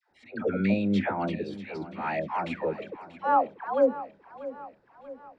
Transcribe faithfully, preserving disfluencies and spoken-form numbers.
think of the main challenges faced by entrepreneurs.